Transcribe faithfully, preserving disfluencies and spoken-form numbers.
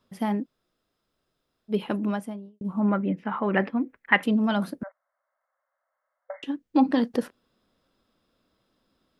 مثلًا بيحبوا مثلًا وهُم بينصحوا ولادهم، عارفين إن هُم لو ص ممكن الطفل